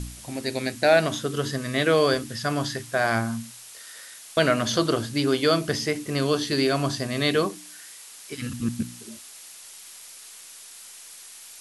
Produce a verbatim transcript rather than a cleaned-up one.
Como te comentaba, nosotros en enero empezamos esta, bueno, nosotros, digo yo, empecé este negocio, digamos, en enero. En-